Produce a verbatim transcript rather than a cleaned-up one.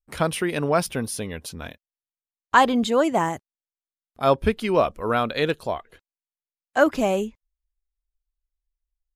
country and western singer tonight. I'd enjoy that. I'll pick you up around eight o'clock. Okay.